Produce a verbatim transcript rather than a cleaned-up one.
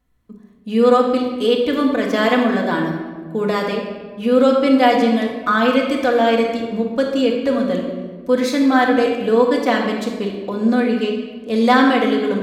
യൂറോപ്പിൽ ഏറ്റവും പ്രചാരമുള്ളതാണ്, കൂടാതെ യൂറോപ്യൻ രാജ്യങ്ങൾ ആയിരത്തി തൊള്ളായിരത്തി മുപ്പത്തിയെട്ട് മുതൽ പുരുഷന്മാരുടെ ലോക ചാമ്പ്യൻഷിപ്പിൽ ഒന്നൊഴികെ എല്ലാ മെഡലുകളും